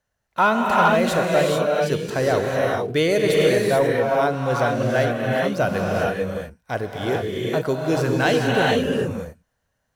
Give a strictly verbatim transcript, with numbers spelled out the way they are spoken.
आं थांनाय सप्तानि जोबथायाव बे रेस्टुरेन्टाव आं मोजां मोननाय ओंखाम जादोंमोन आरो बेयो आंखौ गोजोननाय होदोंमोन।